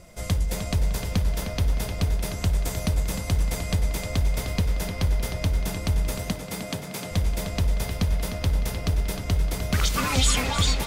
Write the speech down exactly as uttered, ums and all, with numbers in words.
External source.